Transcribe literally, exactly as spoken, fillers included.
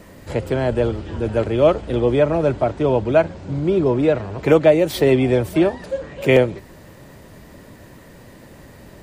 Gestiones desde el, desde el rigor, el gobierno del Partido Popular, mi gobierno, ¿no? Creo que ayer se evidenció que